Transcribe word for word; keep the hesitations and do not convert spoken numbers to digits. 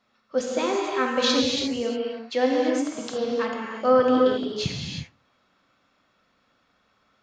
Hussein's ambitions to be a journalist began at an early age.